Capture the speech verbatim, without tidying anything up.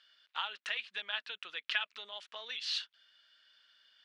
I'll take the matter to the captain of police.